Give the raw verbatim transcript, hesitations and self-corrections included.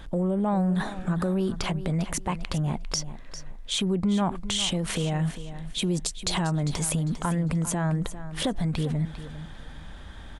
All along, Marguerite had been expecting it. She would not show fear. She was determined to seem unconcerned, flippant even.